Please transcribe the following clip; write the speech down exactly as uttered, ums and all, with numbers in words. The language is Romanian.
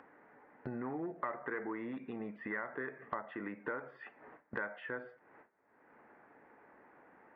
Nu ar trebui inițiate facilități de acest